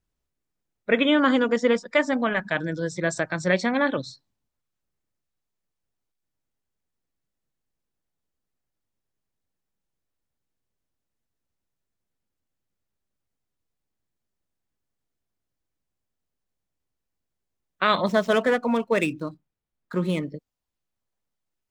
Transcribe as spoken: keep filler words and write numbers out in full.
Porque yo me imagino que si les, ¿qué hacen con la carne? Entonces, si la sacan, se la echan al arroz. Ah, o sea, solo queda como el cuerito, crujiente.